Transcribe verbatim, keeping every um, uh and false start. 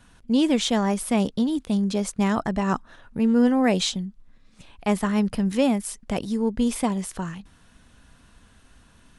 Neither shall I say anything just now about remuneration, as I am convinced that you will be satisfied.